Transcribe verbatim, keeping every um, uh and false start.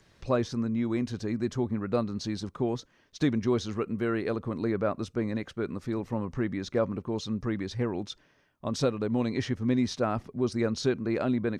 place in the new entity. They're talking redundancies, of course. Stephen Joyce has written very eloquently about this, being an expert in the field from a previous government, of course, and previous heralds. On Saturday morning, issue for many staff was the uncertainty only been